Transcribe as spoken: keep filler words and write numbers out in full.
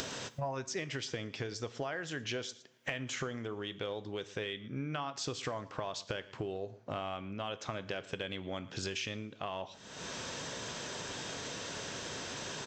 Well, it's interesting because the Flyers are just entering the rebuild with a not so strong prospect pool, um, not a ton of depth at any one position. Uh,